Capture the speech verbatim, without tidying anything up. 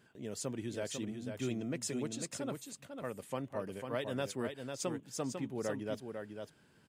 you know, somebody who's, yeah, actually, somebody who's actually doing the mixing, which, the is mixing kind of, which is kind of part of the fun part of it, right? And that's where right? and that's some, some, some people would argue that's would argue that's